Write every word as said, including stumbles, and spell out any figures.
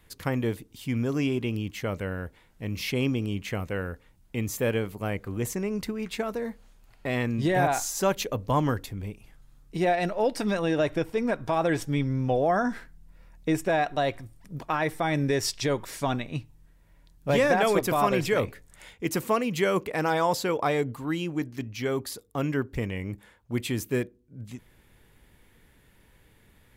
kind of humiliating each other and shaming each other instead of like listening to each other. And yeah. that's such a bummer to me. Yeah, and ultimately, like, the thing that bothers me more is that, like, I find this joke funny. Like, yeah, no, it's a funny joke. Me. It's a funny joke, and I also, I agree with the joke's underpinning, which is that the,